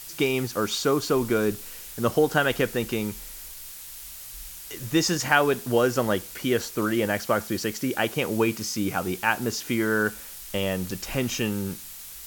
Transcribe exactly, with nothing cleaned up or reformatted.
games are so, so good. And the whole time I kept thinking, this is how it was on like P S three and Xbox three sixty. I can't wait to see how the atmosphere and the tension